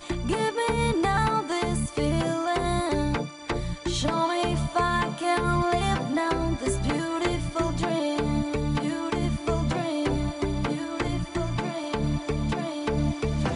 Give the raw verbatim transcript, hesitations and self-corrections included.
Give me now this feeling. Show me if I can live now this beautiful dream. Beautiful dream. Beautiful dream. Dream.